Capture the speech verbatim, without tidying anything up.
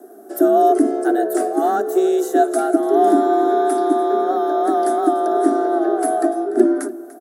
تا تن تو آتیش برام